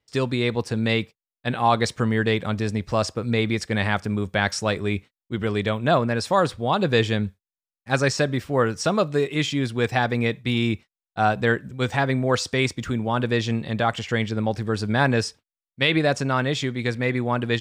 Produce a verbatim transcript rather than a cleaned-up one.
still be able to make an August premiere date on Disney Plus, but maybe it's going to have to move back slightly. We really don't know. And then as far as WandaVision, as I said before, some of the issues with having it be uh, there, with having more space between WandaVision and Doctor Strange in the Multiverse of Madness, maybe that's a non-issue because maybe WandaVision